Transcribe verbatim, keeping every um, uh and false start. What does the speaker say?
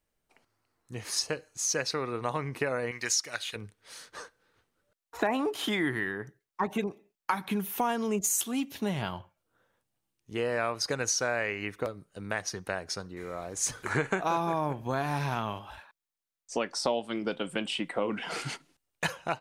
You've set- settled an ongoing discussion. Thank you. I can I can finally sleep now. Yeah, I was going to say, you've got a massive bags under your eyes. Oh, wow. It's like solving the Da Vinci Code.